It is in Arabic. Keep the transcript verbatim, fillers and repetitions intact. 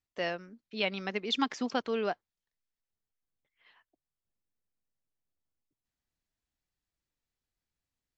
يعني ما تبقيش مكسوفة طول الوقت.